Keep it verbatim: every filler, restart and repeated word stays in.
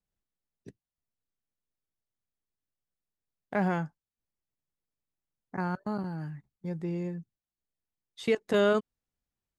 Aham. Ah, meu Deus. Tietã.